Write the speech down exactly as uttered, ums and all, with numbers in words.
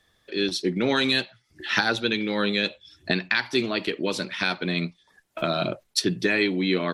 is ignoring it, has been ignoring it, and acting like it wasn't happening. Uh, today, we are